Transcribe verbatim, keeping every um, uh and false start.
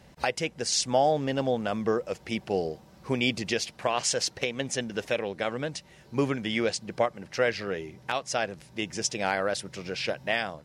I take the small minimal number of people who need to just process payments into the federal government, move into the U S Department of Treasury outside of the existing I R S, which will just shut down.